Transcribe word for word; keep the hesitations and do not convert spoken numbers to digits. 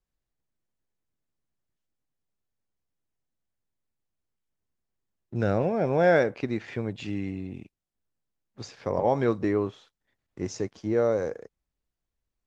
Não, é- não é aquele filme de você falar, oh meu Deus, esse aqui ó,